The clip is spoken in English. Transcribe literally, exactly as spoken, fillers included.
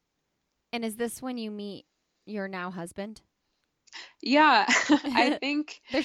And is this when you meet your now husband? Yeah, I think